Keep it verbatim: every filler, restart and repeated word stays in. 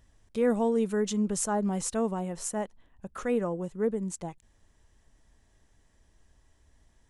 Dear Holy Virgin, beside my stove I have set a cradle with ribbons decked.